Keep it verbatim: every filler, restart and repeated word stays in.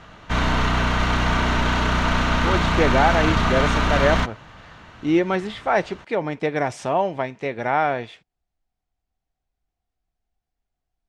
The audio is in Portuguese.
Pô, eles pegaram aí, eles deram essa tarefa. E, mas isso faz, tipo o quê? Uma integração, vai integrar as...